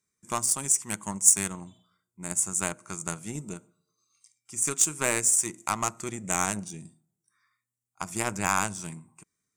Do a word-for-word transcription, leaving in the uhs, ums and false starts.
situações que me aconteceram nessas épocas da vida, que se eu tivesse a maturidade, a viadagem